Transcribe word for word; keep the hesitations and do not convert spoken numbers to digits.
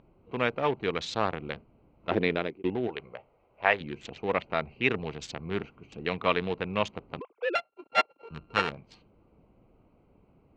Tuneet autiolle saarelle, tai niin ainakin luulimme, häijyssä, suorastaan hirmuisessa myrskyssä, jonka oli muuten nostattanut